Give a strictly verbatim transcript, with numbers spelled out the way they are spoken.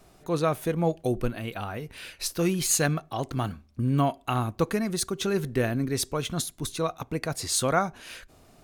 Za firmou OpenAI stojí Sam Altman. No a tokeny vyskočily v den, kdy společnost spustila aplikaci Sora,